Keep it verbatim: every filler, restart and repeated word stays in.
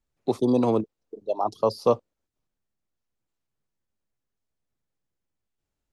وفي منهم اللي في جامعات خاصة.